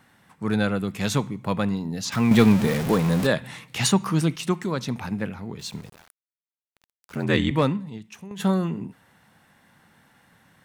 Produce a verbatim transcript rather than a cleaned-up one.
우리나라도 계속 법안이 상정되고 있는데 계속 그것을 기독교가 지금 반대를 하고 있습니다. 그런데 이번 총선